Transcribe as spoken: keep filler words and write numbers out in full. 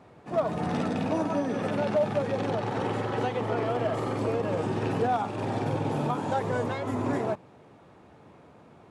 It's like a Toyota. Toyota. Yeah. Like a ninety-three.